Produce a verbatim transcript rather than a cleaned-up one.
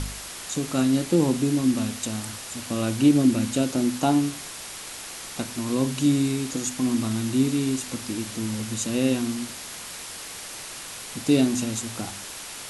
sukanya tuh hobi membaca, apalagi membaca tentang teknologi, terus pengembangan diri, seperti itu. Hobi saya yang itu yang saya suka.